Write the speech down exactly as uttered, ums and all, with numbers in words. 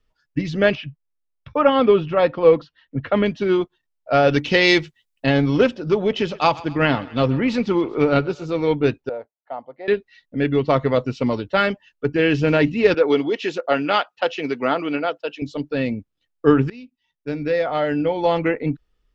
These men should put on those dry cloaks and come into uh, the cave and lift the witches off the ground. Now, the reason to, uh, this is a little bit uh, complicated, and maybe we'll talk about this some other time, but there's an idea that when witches are not touching the ground, when they're not touching something earthy, then they are no longer in